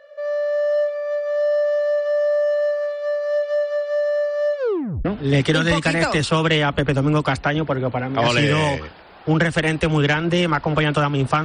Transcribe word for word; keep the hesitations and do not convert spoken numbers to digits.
Le quiero dedicar este sobre a Pepe Domingo Castaño porque para mí Olé. ha sido un referente muy grande, me ha acompañado toda mi infancia.